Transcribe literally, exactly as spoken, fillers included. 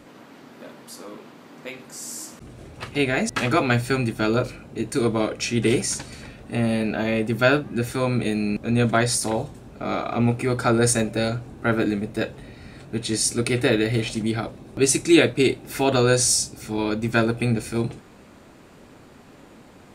Yep, so thanks. Hey guys, I got my film developed. It took about three days, and I developed the film in a nearby store, uh, Amokyo Color Center Private Limited, which is located at the H D B hub. Basically, I paid four dollars for developing the film.